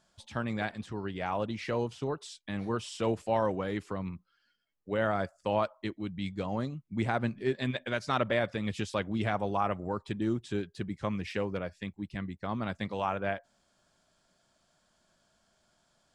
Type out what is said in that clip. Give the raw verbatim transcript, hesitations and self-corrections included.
turning that into a reality show of sorts. And we're so far away from where I thought it would be going. We haven't, and that's not a bad thing. It's just like we have a lot of work to do to to become the show that I think we can become. And I think a lot of that